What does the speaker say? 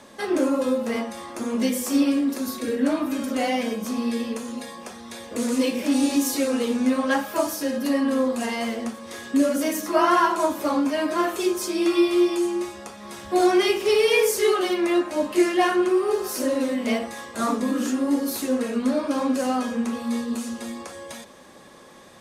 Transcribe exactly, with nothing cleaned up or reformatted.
On dessine tout ce que l'on voudrait dire. On écrit sur les murs la force de nos rêves, nos espoirs en forme de graffiti. On écrit sur les murs pour que l'amour se lève un beau jour sur le monde endormi.